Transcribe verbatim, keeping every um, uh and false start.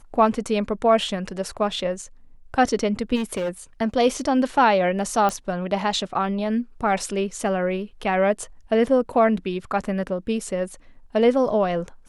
quantity in proportion to the squashes. Cut it into pieces and place it on the fire in a saucepan with a hash of onion, parsley, celery, carrot, a little corned beef cut in little pieces, a little oil,